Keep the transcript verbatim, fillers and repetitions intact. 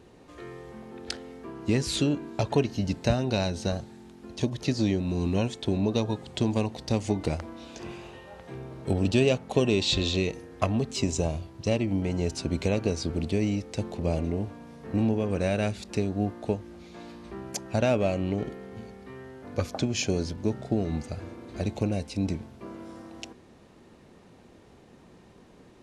Yesu akora iki gitangaza cyo gukiza uyu muntu wari ufite ubumuga bwo kutumva no kutavuga, uburyo yakoresheje amukiza byari ibimenyetso bigaragaza uburyo yita ku bantu n'umubabaro yari afite, w'uko hari abantu bafite ubushobozi bwo kumva ariko nta kindi